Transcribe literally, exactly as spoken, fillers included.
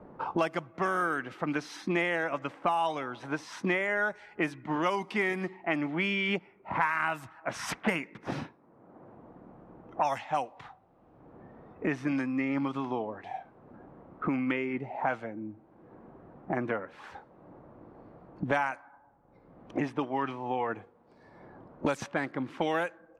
like a bird from the snare of the fowlers. The snare is broken, and we have escaped. Our help is in the name of the Lord, who made heaven and earth. That is the word of the Lord. Let's thank him for it.